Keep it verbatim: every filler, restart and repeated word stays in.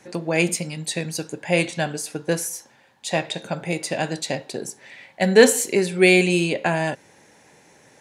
the weighting in terms of the page numbers for this chapter compared to other chapters. And this is really uh,